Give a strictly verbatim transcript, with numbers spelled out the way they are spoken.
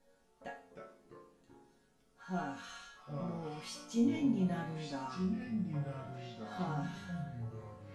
はあ、もう七年になるんだ。はあ